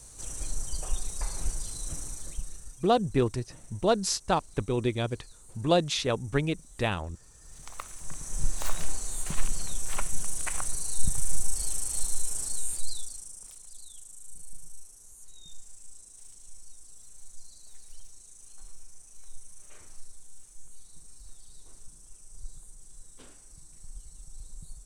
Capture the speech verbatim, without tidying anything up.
Blood built it. Blood stopped the building of it. Blood shall bring it down.